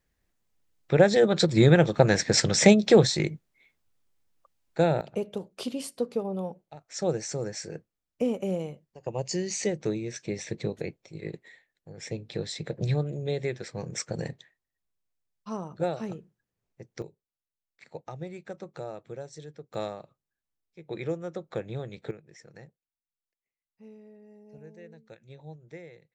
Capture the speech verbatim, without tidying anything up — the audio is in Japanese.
ブラジルもちょっと有名なのかわかんないですけど、その宣教師が、えっと、キリスト教の。あ、そうです、そうです。ええ、ええ。なんか松井生徒イエス・キリスト教会っていう、あの宣教師が、日本名で言うとそうなんですかね。はあ、はが、い。えっと、結構アメリカとかブラジルとか、結構いろんなとこから日本に来るんですよね。へそれでなんえ。か日本で